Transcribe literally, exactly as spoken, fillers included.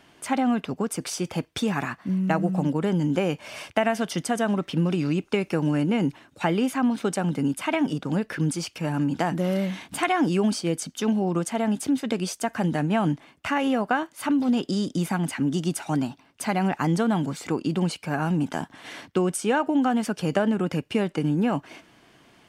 차량을 두고 즉시 대피하라라고 음. 권고를 했는데 따라서 주차장으로 빗물이 유입될 경우에는 관리사무소장 등이 차량 이동을 금지시켜야 합니다. 네. 차량 이용 시에 집중호우로 차량이 침수되기 시작한다면 타이어가 삼분의 이 이상 잠기기 전에 차량을 안전한 곳으로 이동시켜야 합니다. 또 지하 공간에서 계단으로 대피할 때는요.